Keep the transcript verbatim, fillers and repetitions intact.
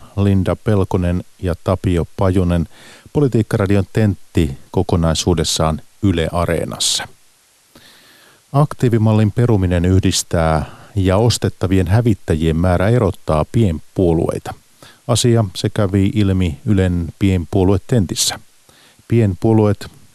Linda Pelkonen ja Tapio Pajunen. Politiikkaradion tentti kokonaisuudessaan Yle Areenassa. Aktiivimallin peruminen yhdistää ja ostettavien hävittäjien määrä erottaa pienpuolueita. Asia se kävi ilmi Ylen pienpuoluetentissä. Pienpuolueet